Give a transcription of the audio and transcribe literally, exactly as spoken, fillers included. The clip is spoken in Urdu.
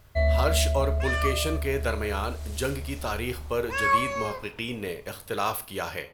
ہرش اور پُلکیشن کے درمیان جنگ کی تاریخ پر جدید محققین نے اختلاف کیا ہے۔